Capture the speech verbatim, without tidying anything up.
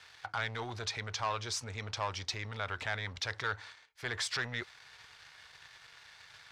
And I know that haematologists and the haematology team, and Letterkenny in particular, feel extremely